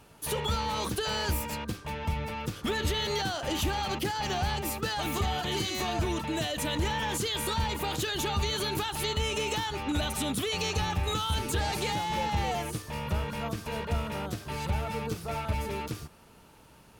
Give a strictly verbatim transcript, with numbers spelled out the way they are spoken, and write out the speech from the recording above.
Du brauchtest Virginia, ich habe keine Angst mehr vor dir. Von guten Eltern, ja, das hier ist dreifach schön. Schau, wir sind fast wie die Giganten. Lasst uns wie Giganten untergehen. Wann kommt der Donner? Ich habe gewartet.